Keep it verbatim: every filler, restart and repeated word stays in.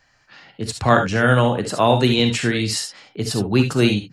It's part journal. It's all the entries. It's a weekly